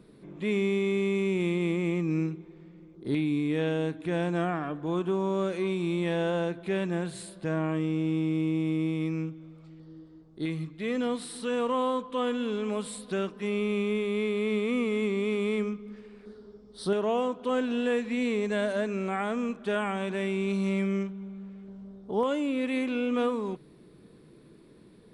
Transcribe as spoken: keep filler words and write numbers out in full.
الدين إياك نعبد وإياك نستعين اهدنا الصراط المستقيم صراط الذين أنعمت عليهم غير المغضوب